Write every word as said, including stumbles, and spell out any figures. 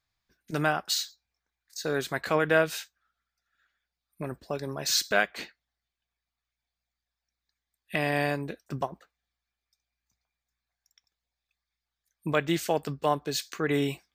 the maps. So there's my color dev. I'm going to plug in my spec and the bump. By default, the bump is pretty